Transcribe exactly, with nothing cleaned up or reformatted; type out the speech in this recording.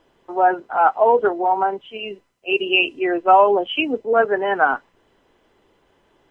was an older woman. She's eighty-eight years old, and she was living in a